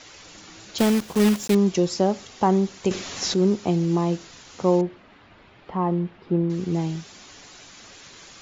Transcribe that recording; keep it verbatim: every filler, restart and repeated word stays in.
Chen Kun Sin Joseph, Tan Teck Soon and Michael Tan Kim Nei.